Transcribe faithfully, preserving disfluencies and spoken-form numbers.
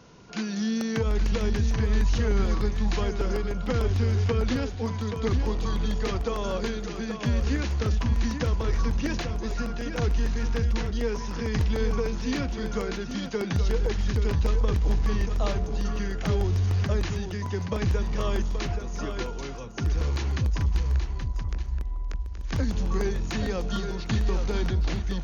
Geh hier, kleines Mädchen, wenn du weiterhin in Battles verlierst und in der Profi-Liga dahin vegetierst, dass du wieder mal krepierst. Es sind den A G Bs des Turniers reglementiert. Für deine widerliche Existenz hat man Prophet an die geklont. Einzige Gemeinsamkeit, dass ihr bei eurer Mutter. Ey, du hältst sehr, wieso steht auf deinem Profi